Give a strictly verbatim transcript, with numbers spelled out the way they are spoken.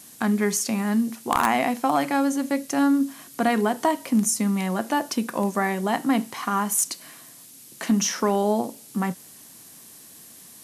understand why I felt like I was a victim, but I let that consume me. I let that take over. I let my past control my